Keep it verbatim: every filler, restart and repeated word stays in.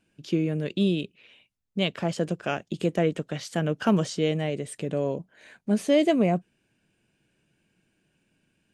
給与のいい、ね、会社とか行けたりとかしたのかもしれないですけど、まあ、それでもやっ